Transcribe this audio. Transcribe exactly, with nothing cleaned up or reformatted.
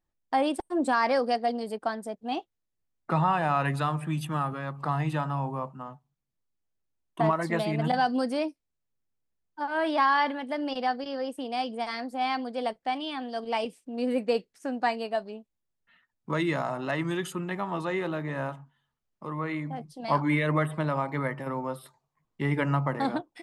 अरे तुम जा रहे हो क्या कल म्यूजिक कॉन्सर्ट में? कहाँ यार, एग्जाम्स बीच में आ गए। अब कहाँ ही जाना होगा अपना। तुम्हारा सच क्या में सीन है? मतलब अब मुझे अ, यार मतलब मेरा भी वही सीन है, एग्जाम्स है, मुझे लगता नहीं है हम लोग लाइव म्यूजिक देख सुन पाएंगे कभी। वही यार, लाइव म्यूजिक सुनने का मजा ही अलग है यार। और वही, सच में। अब ईयरबड्स में लगा के बैठे रहो बस। यही करना पड़ेगा।